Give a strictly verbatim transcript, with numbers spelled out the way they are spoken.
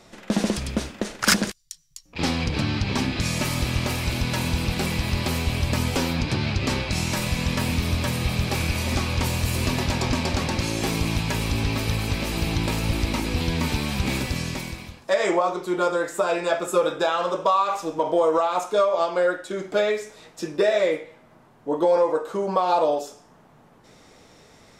Hey, welcome to another exciting episode of Down in the Box with my boy Roscoe. I'm Eric Toothpaste. Today, we're going over cool models